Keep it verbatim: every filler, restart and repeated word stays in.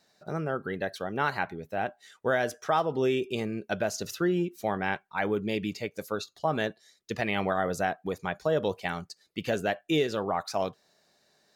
And then there are green decks where I'm not happy with that. Whereas probably in a best of three format, I would maybe take the first plummet, depending on where I was at with my playable count, because that is a rock solid.